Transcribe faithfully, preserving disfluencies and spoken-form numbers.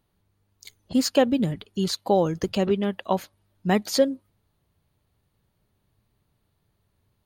His cabinet is called the Cabinet of Madsen.